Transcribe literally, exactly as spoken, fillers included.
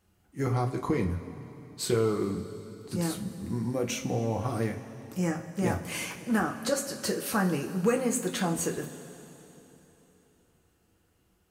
You have the queen, so it's yeah. much more higher. Yeah, yeah, yeah. Now, just to finally, when is the transit of